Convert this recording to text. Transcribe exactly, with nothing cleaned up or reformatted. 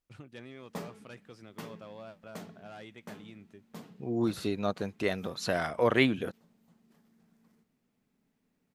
Ya ni me botaba fresco, sino que lo botaba al aire caliente. Uy, sí, no te entiendo. O sea, horrible.